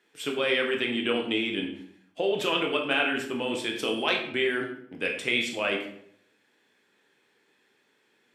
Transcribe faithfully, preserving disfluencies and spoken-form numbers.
strips away everything you don't need and holds on to what matters the most. It's a light beer that tastes like